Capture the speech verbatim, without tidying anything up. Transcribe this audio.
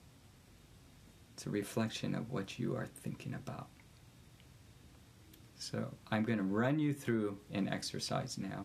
It's a reflection of what you are thinking about. So I'm going to run you through an exercise now.